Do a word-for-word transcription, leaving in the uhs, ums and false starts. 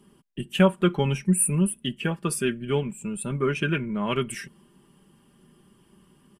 İki hafta konuşmuşsunuz, iki hafta sevgili olmuşsunuz. Sen böyle şeyleri ne ara düşün?